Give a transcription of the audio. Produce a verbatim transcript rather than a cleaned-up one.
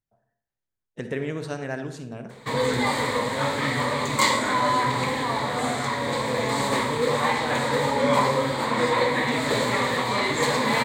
El término que usaban era alucinar.